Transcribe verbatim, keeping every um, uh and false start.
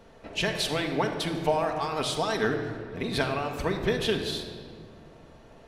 Check swing went too far on a slider, and he's out on three pitches.